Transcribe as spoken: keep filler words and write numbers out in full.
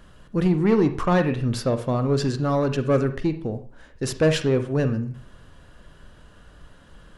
What he really prided himself on was his knowledge of other people, especially of women.